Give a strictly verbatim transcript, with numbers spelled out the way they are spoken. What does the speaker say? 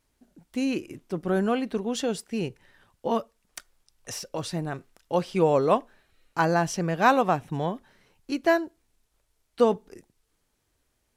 Τι, το πρωινό λειτουργούσε ως τι? Ο, ως ένα, όχι όλο, αλλά σε μεγάλο βαθμό ήταν το,